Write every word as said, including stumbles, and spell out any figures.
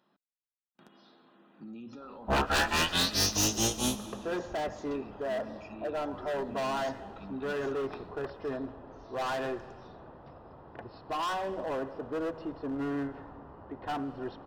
Neither of the first passage that, as I'm told by very elite equestrian writers, the spine or its ability to move becomes responsible